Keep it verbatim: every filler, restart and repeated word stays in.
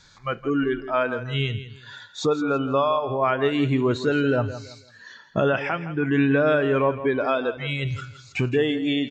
rahmatul lil alamin sallallahu alaihi wasallam. Alhamdulillahi rabbil alamin. Today is